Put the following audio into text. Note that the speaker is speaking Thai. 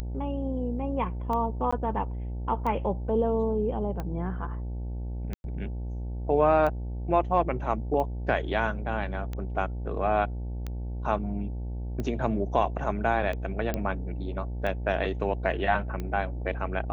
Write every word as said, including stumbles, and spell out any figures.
ไม่ ไม่อยากทอด ก็จะแบบเอาไก่อบไปเลย อะไรแบบเนี้ยค่ะ อือฮึ เพราะว่าหม้อทอดมันทำพวกไก่ย่างได้นะครับคุณตั๊ก หรือว่าทำ จริง ๆ ทำหมูกรอบก็ทำได้แหละ แต่มันก็ยังมันอยู่ดีเนาะ แต่ แต่ไอ้ตัวไก่ย่างทำได้ ผมเคยทำแล้ว